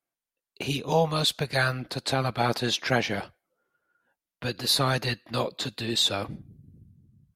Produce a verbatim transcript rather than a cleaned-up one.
He almost began to tell about his treasure, but decided not to do so.